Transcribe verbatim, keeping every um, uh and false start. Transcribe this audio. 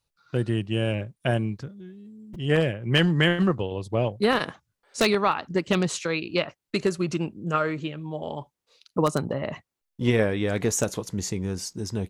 They did, yeah. And, yeah, mem- memorable as well. Yeah. So you're right, the chemistry, yeah, because we didn't know him or it wasn't there. Yeah, yeah, I guess that's what's missing. There's there's no